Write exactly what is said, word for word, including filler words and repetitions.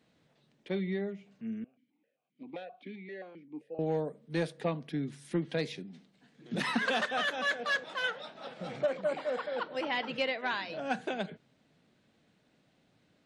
Two years? Mm-hmm. About two years before this come to fruition. We had to get it right.